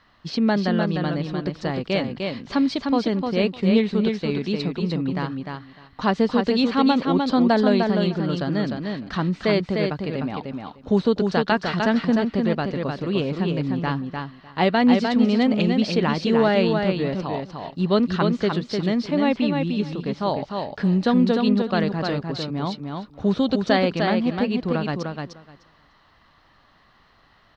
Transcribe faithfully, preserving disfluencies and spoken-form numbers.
이십만 달러 미만의 소득자에겐 삼십 퍼센트의 균일 소득세율이 적용됩니다. 과세소득이 사만 오천 달러 이상인 근로자는 감세 혜택을 받게 되며 고소득자가 가장 큰 혜택을 받을 것으로 예상됩니다. 알바니지 총리는 에이비씨 라디오와의 인터뷰에서 이번 감세 조치는 생활비 위기 속에서 긍정적인 효과를 가져올 것이며 고소득자에게만 혜택이 돌아가지